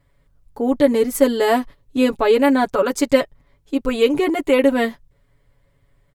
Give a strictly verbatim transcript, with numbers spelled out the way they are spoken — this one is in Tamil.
கூட்ட நெரிசல்ல என் பையன நான் தொலைச்சுட்டேன். இப்போ எங்கன்னு தேடுவேன்?